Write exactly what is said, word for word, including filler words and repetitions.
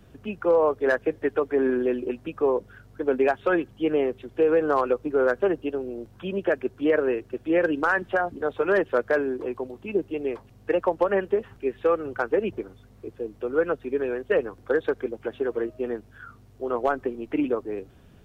el pico, que la gente toque el, el, el pico. Por ejemplo, el de gasoil tiene, si ustedes ven no, los picos de gasoil, tiene una química que pierde, que pierde y mancha, y no solo eso, acá el, el combustible tiene tres componentes que son cancerígenos, que es el tolueno, xileno y benceno. Por eso es que los playeros por ahí tienen unos guantes nitrilo que